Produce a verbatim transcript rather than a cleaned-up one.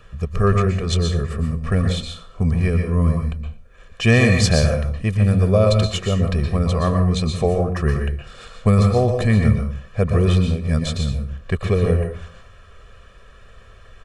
the perjured deserter from the prince whom he had ruined. James had, even in the last extremity, when his army was in full retreat, when his whole kingdom had risen against him, declared,